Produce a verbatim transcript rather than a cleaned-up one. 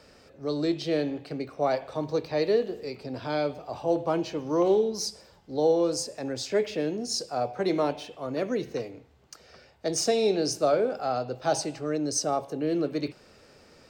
Religion can be quite complicated. It can have a whole bunch of rules, laws, and restrictions uh, pretty much on everything. And seeing as though uh, the passage we're in this afternoon, Leviticus,